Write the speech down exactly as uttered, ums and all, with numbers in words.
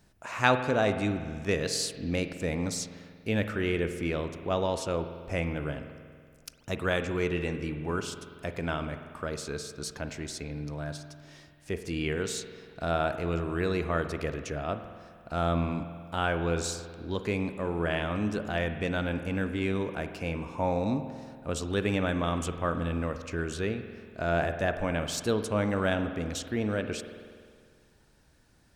how could I do this, make things in a creative field while also paying the rent? I graduated in the worst economic crisis this country's seen in the last fifty years. Uh, it was really hard to get a job. Um, I was looking around. I had been on an interview. I came home. I was living in my mom's apartment in North Jersey. Uh, at that point, I was still toying around with being a screenwriter.